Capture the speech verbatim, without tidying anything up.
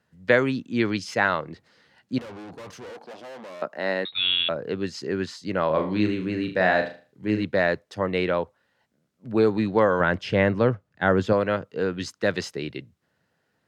very eerie sound. You know, we were going through Oklahoma, and uh, it was it was you know a really really bad really bad tornado. Where we were around Chandler, Arizona, it was devastated.